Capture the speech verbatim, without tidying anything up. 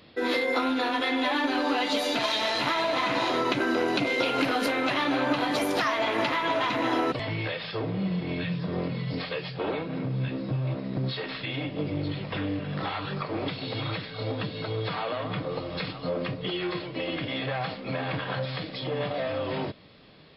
Oh, not another word, just la la la. It goes around the world, just la la la. C'est fou, c'est fou, c'est si, Marco. Alors, you be that man, yeah.